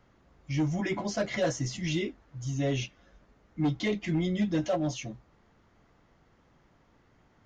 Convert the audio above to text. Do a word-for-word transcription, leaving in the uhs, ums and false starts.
Je voulais consacrer à ces sujets, disais-je, mes quelques minutes d'intervention.